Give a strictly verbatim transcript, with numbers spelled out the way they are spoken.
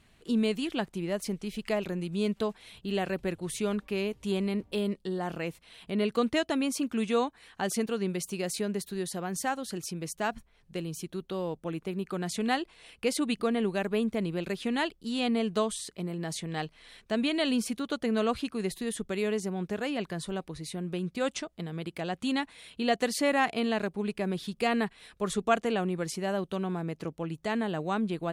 y medir la actividad científica, el rendimiento y la repercusión que tienen en la red. En el conteo también se incluyó al Centro de Investigación de Estudios Avanzados, el CINVESTAB, del Instituto Politécnico Nacional, que se ubicó en el lugar veinte a nivel regional y en el dos en el nacional. También el Instituto Tecnológico y de Estudios Superiores de Monterrey alcanzó la posición veintiocho en América Latina y la tercera en la República Mexicana. Por su parte, la Universidad Autónoma Metropolitana, la U A M, llegó